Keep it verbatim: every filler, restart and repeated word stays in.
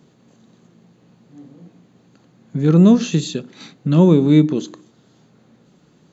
вернувшийся новый выпуск